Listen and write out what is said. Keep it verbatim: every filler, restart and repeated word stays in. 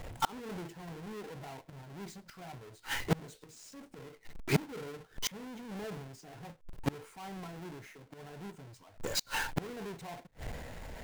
I'm going to be telling you about my recent travels and the specific, pivotal, changing moments that help refine my leadership when I do things like this. We're going to be talking